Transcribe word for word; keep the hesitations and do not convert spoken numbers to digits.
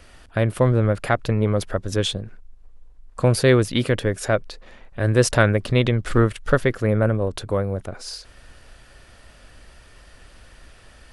I informed them of Captain Nemo's proposition. Conseil was eager to accept, and this time the Canadian proved perfectly amenable to going with us.